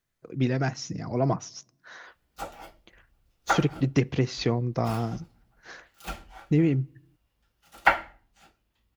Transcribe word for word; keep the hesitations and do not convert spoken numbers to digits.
Bilemezsin ya, olamazsın. Sürekli depresyonda, ne bileyim,